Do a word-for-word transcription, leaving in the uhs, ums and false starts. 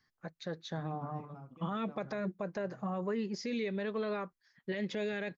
अच्छा अच्छा, हाँ हाँ हाँ हाँ, पता पता, हाँ वही, इसीलिए मेरे को लगा आप लंच वगैरह